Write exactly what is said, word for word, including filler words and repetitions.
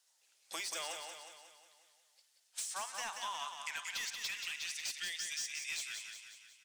Please don't. From that on, and we just generally just experienced this in Israel.